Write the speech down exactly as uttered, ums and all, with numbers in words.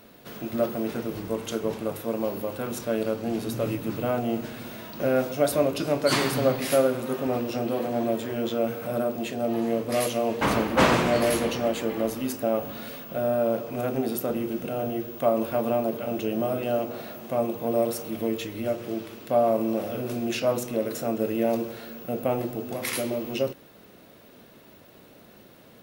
Dla Komitetu Wyborczego Platforma Obywatelska i radnymi zostali wybrani. Proszę Państwa, no czytam tak, jak jest to napisane, to jest dokument urzędowy, mam nadzieję, że radni się na mnie nie obrażą. To są dwa imiona, zaczyna się od nazwiska. Radnymi zostali wybrani pan Hawranek Andrzej Maria, pan Kolarski Wojciech Jakub, pan Miszalski Aleksander Jan, pani Popławska Małgorzata.